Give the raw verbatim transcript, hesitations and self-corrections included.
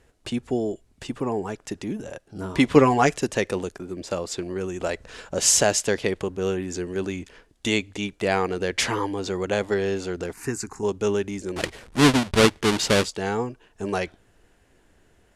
people people don't like to do that. No. People don't like to take a look at themselves and really like assess their capabilities and really dig deep down of their traumas or whatever it is, or their physical abilities, and like really break themselves down and like